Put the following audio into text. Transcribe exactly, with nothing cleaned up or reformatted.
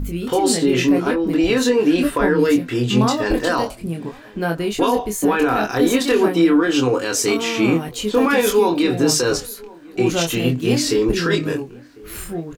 Pull station, I will be using the Firelight P G ten L. Well, why not? I used it with the original S H G, so might as well give this S H G the same treatment.